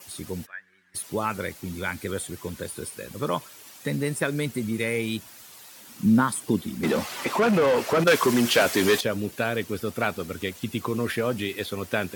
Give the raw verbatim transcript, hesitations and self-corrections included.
i compagni di squadra e quindi va anche verso il contesto esterno, però tendenzialmente direi nasco timido. E quando, quando hai cominciato invece a mutare questo tratto, perché chi ti conosce oggi, e sono tante